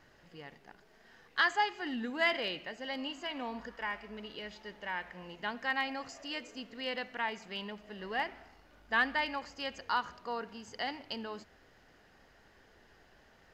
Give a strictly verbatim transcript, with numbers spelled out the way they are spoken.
veertig. As hy verloor het, as hulle nie sy naam getrek het met die eerste trekking nie, dan kan hy nog steeds die tweede prys wen of verloor. Dan het hy nog steeds agt kaartjies in en daar's